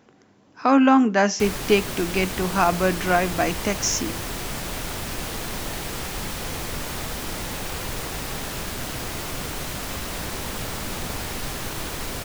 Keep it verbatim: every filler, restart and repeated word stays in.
How long does it take to get to Harbour Drive by taxi?